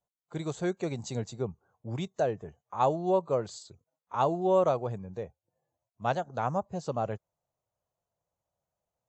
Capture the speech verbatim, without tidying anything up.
그리고 소유격인 징을 지금 우리 딸들, our girls, our라고 했는데 만약 남 앞에서 말을